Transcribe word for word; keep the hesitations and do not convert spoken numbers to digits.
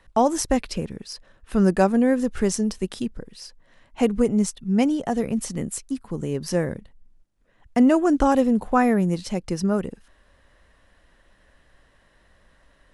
All the spectators, from the governor of the prison to the keepers, had witnessed many other incidents equally absurd, and no one thought of inquiring the detective's motive.